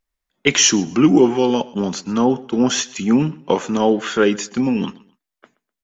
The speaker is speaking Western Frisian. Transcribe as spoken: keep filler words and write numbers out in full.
Ik soe bliuwe wolle oant no tongersdeitejûn of no freedtemoarn.